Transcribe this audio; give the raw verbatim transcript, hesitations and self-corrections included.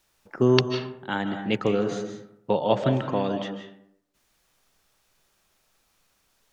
Michael and Nicholas were often called